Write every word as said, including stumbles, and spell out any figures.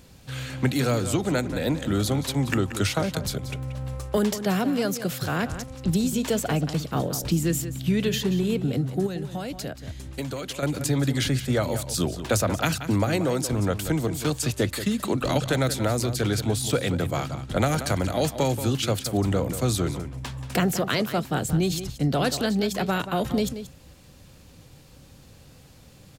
mit ihrer sogenannten Endlösung zum Glück gescheitert sind. Und da haben wir uns gefragt, wie sieht das eigentlich aus, dieses jüdische Leben in Polen heute? In Deutschland erzählen wir die Geschichte ja oft so, dass am achten Mai neunzehnhundertfünfundvierzig der Krieg und auch der Nationalsozialismus zu Ende waren. Danach kamen Aufbau, Wirtschaftswunder und Versöhnung. Ganz so einfach war es nicht. In Deutschland nicht, aber auch nicht